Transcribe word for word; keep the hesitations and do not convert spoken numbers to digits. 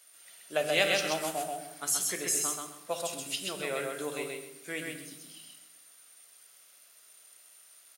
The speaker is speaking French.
La Vierge, l'Enfant, ainsi que les saints, portent une fine auréole dorée, peu éludique.